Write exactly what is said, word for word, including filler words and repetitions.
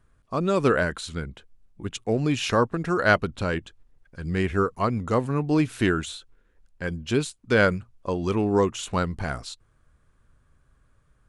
Another accident, which only sharpened her appetite and made her ungovernably fierce, and just then a little roach swam past.